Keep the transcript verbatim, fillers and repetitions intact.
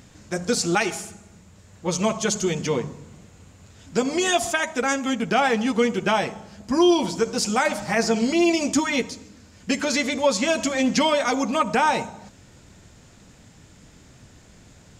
that this life was not just to enjoy. The mere fact that I'm going to die and you're going to die proves that this life has a meaning to it. Because if it was here to enjoy, I would not die.